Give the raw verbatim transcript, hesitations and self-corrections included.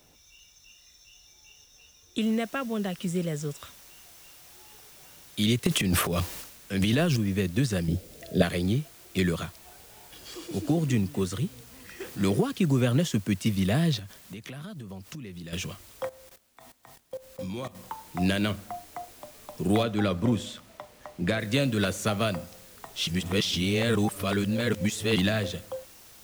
Il n'est pas bon d'accuser les autres. Il était une fois un village où vivaient deux amis, l'araignée et le rat. Au cours d'une causerie, le roi qui gouvernait ce petit village déclara devant tous les villageois: « Moi, Nanan, roi de la brousse, gardien de la savane, je me fais chier au village.